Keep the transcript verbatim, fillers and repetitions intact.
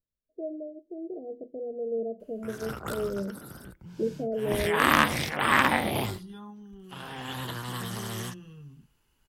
Tô meio sem graça pela maneira como você me falou.